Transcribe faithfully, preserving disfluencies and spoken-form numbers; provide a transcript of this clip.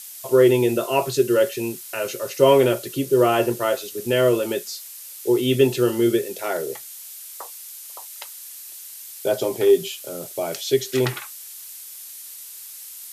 operating in the opposite direction are strong enough to keep the rise in prices with narrow limits or even to remove it entirely. That's on page uh, five sixty.